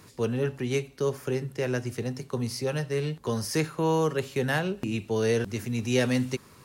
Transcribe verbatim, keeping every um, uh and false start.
poner el proyecto frente a las diferentes comisiones del Consejo Regional y poder definitivamente